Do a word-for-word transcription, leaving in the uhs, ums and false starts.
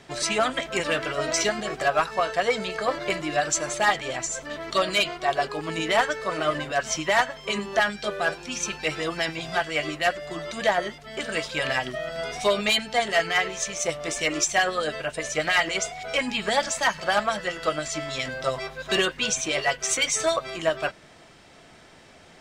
difusión y reproducción del trabajo académico en diversas áreas. Conecta a la comunidad con la universidad en tanto partícipes de una misma realidad cultural y regional. Fomenta el análisis especializado de profesionales en diversas ramas del conocimiento. Propicia el acceso y la participación